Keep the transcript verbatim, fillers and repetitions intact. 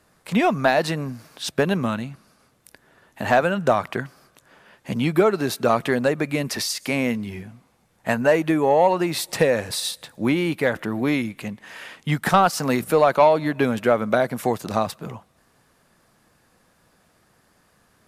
Can you imagine spending money and having a doctor, and you go to this doctor and they begin to scan you, and they do all of these tests week after week, and you constantly feel like all you're doing is driving back and forth to the hospital?